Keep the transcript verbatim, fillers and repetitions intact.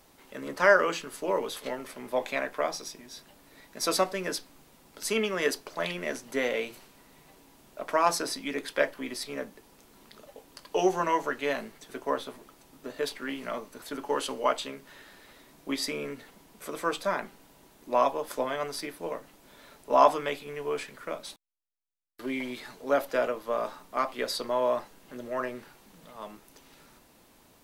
And the entire ocean floor was formed from volcanic processes. And so something as seemingly as plain as day, a process that you'd expect we'd have seen a, over and over again through the course of the history, you know, through the course of watching, we've seen for the first time lava flowing on the seafloor, lava making new ocean crust. We left out of uh, Apia, Samoa in the morning. Um,